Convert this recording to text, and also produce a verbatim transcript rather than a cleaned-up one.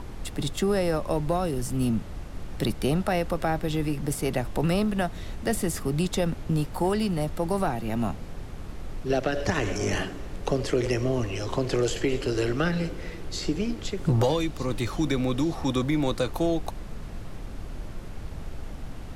pričujejo o boju z njim. Pri tem pa je po papeževih besedah pomembno, da se s hudičem nikoli ne pogovarjamo. La battaglia contro il demonio, contro lo spirito del male si vince. Boj proti hudemu duhu dobimo tako,